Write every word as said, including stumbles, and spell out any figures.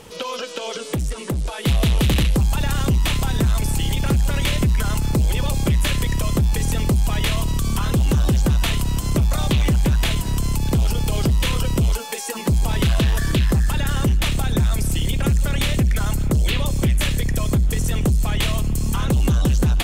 Тоже, тоже песен поет. По полям, по полям, синий трактор едет к нам. У него в прицепе кто-то песенку поет. А ну, малыш, давай, попробуй отгадай. Тоже, тоже, тоже, тоже песенку поет. По полям, по полям, синий трактор едет к нам. У него в прицепе кто-то песенку поет. А ну, малыш, давай.